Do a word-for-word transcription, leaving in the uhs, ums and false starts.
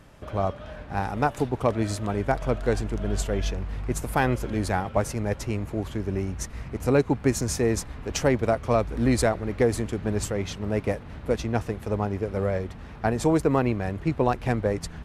Club, uh, and that football club loses money, that club goes into administration. It's the fans that lose out by seeing their team fall through the leagues. It's the local businesses that trade with that club that lose out when it goes into administration, when they get virtually nothing for the money that they're owed. And it's always the money men, people like Ken Bates,